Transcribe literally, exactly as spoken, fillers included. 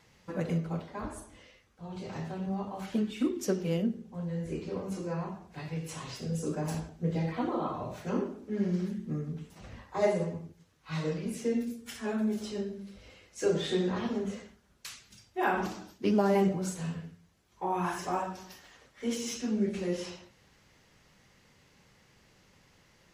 Bei dem Podcast braucht ihr einfach nur auf YouTube zu gehen und dann seht ihr uns sogar, weil wir zeichnen es sogar mit der Kamera auf. Ne? Mhm. Also, hallo Lieschen. Hallo Mädchen. So, schönen Abend. Ja. Wie war dein Ostern? Oh, es war richtig gemütlich.